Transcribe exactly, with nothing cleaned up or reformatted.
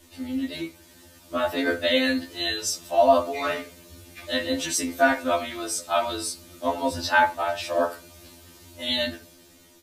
community. My favorite band is Fall Out Boy. An interesting fact about me was I was almost attacked by a shark, and